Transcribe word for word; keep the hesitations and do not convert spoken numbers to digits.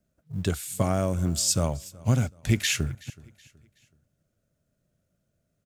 defile himself. What a picture.